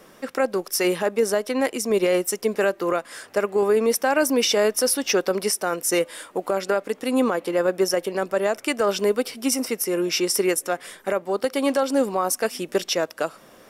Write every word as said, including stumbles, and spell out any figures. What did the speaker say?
Их продукцией обязательно измеряется температура. Торговые места размещаются с учетом дистанции. У каждого предпринимателя в обязательном порядке должны быть дезинфицирующие средства. Работать они должны в масках и перчатках.